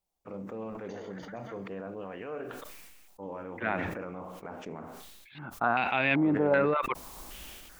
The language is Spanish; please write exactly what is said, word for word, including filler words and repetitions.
pronto reconsultas con que era Nueva York o algo, claro. Pero no, lástima. A, a mí me entra la duda por,